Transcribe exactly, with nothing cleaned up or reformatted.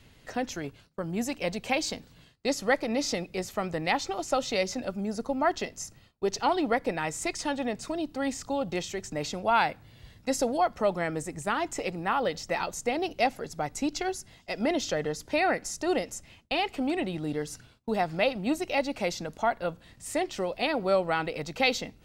country for music education. This recognition is from the National Association of Musical Merchants, which only recognized six hundred twenty-three school districts nationwide. This award program is designed to acknowledge the outstanding efforts by teachers, administrators, parents, students, and community leaders who have made music education a part of central and well-rounded education.